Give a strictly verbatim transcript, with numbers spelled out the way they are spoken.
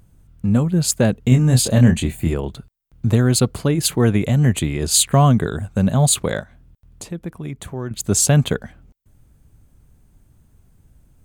Notice that in this energy field, there is a place where the energy is stronger than elsewhere, typically towards the center.